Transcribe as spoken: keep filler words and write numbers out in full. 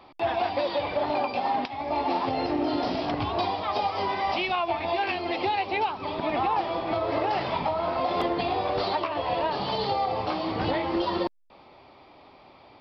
Chiva, municiones, municiones, Chiva, municiones, municiones.